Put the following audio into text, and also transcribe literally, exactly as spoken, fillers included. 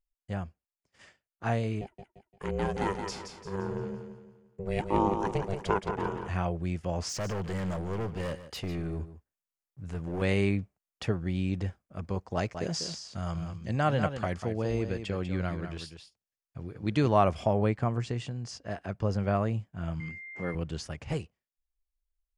Yeah. I I know that um, we all, I think we've talked about how we've all settled in a little bit to the way to read a book like this, um, and not in a prideful way, but Joe, you and I were just, we, we do a lot of hallway conversations at, at Pleasant Valley, um, where we'll just like, hey,